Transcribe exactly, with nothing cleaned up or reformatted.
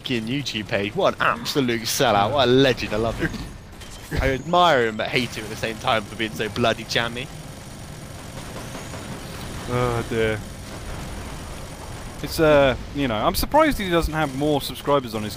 YouTube page. What an absolute sellout. What a legend. I love him. I admire him but hate him at the same time for being so bloody jammy. Oh dear. It's uh, you know, I'm surprised he doesn't have more subscribers on his